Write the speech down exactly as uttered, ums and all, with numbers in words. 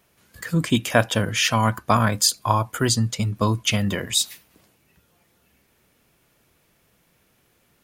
Cookie-cutter shark bites are present in both genders.